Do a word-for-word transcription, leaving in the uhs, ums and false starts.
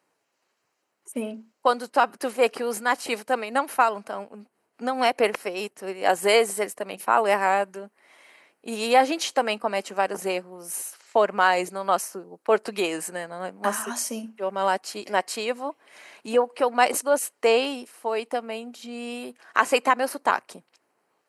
Sim. Quando tu, tu vê que os nativos também não falam tão... Não é perfeito. Às vezes eles também falam errado. E a gente também comete vários erros formais no nosso português, né? No nosso ah, sim. idioma lati- nativo. E o que eu mais gostei foi também de aceitar meu sotaque.